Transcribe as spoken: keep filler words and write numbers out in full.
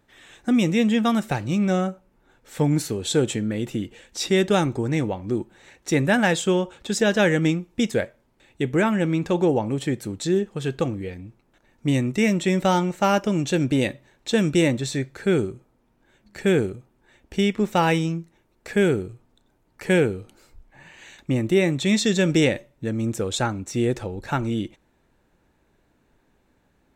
那缅甸军方的反应呢？封锁社群媒体，切断国内网络，简单来说就是要叫人民闭嘴，也不让人民透过网络去组织或是动员。缅甸军方发动政变，政变就是 coup coup P 不发音 coup coup 缅甸军事政变，人民走上街头抗议。